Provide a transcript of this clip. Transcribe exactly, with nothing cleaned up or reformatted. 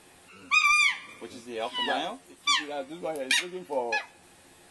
Which is the alpha male? Yeah, this one is looking for